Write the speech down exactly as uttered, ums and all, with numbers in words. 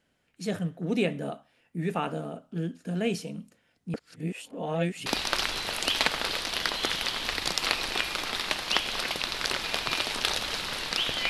一些很古典的语法的的类型，你